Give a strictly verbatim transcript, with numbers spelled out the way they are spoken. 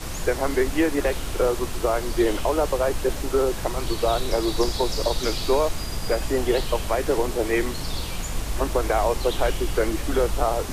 Dann haben wir hier direkt äh, sozusagen den Aula-Bereich der Schule, kann man so sagen, also so einen großen offenen Floor. Da stehen direkt auch weitere Unternehmen und von da aus verteilt sich dann die Schülerzahl